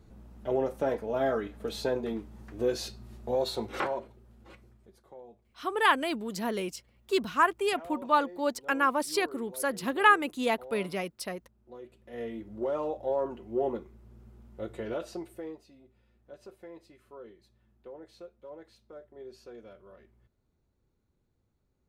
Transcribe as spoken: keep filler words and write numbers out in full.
I want to thank Larry for sending this awesome cup. It's called हमरा नहि बुझल अछि कि भारतीय फुटबॉल कोच अनावश्यक रूप सँ झगड़ा में किएक पड़ि जाइत छथि. Like a well-armed woman. Okay, that's some fancy that's a fancy phrase. Don't accept, don't expect me to say that right.